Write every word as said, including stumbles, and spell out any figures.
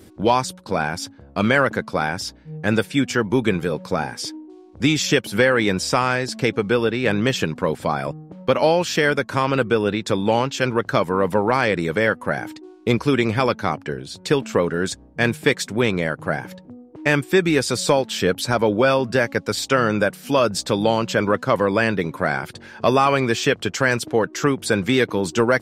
Wasp class, America class, and the future Bougainville class. These ships vary in size, capability, and mission profile, but all share the common ability to launch and recover a variety of aircraft, including helicopters, tiltrotors, and fixed-wing aircraft. Amphibious assault ships have a well deck at the stern that floods to launch and recover landing craft, allowing the ship to transport troops and vehicles directly